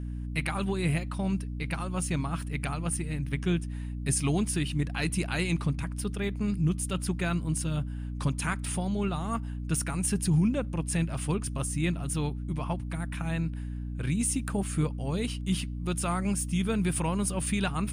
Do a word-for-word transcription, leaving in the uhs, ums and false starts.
Egal, wo ihr herkommt, egal, was ihr macht, egal, was ihr entwickelt, es lohnt sich, mit I T I in Kontakt zu treten. Nutzt dazu gern unser Kontaktformular. Das Ganze zu hundert Prozent erfolgsbasierend, also überhaupt gar kein Risiko für euch. Ich würde sagen, Steven, wir freuen uns auf viele Anfragen.